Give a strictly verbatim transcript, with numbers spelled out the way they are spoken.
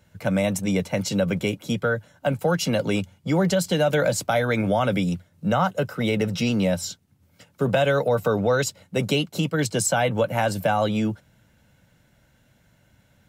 Command the attention of a gatekeeper. Unfortunately, you are just another aspiring wannabe, not a creative genius. For better or for worse, the gatekeepers decide what has value